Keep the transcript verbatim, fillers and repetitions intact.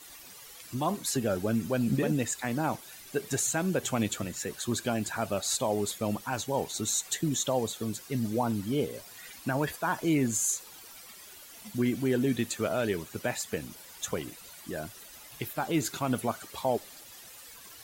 months ago when when, yeah. when this came out, that December twenty twenty-six was going to have a Star Wars film as well. So it's two Star Wars films in one year. Now, if that is, we, we alluded to it earlier with the Bespin tweet, yeah. If that is kind of like a part